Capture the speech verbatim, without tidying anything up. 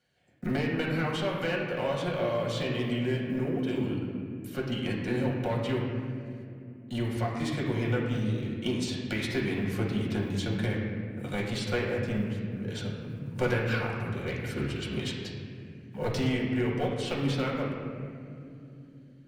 Men man har jo så valgt også at sende en lille note ud, fordi at den her robot jo, jo faktisk kan gå hen og blive ens bedste ven, fordi den ligesom kan registrere din, altså, hvordan har du det rent følelsesmæssigt. Og de bliver brugt, som vi snakker om,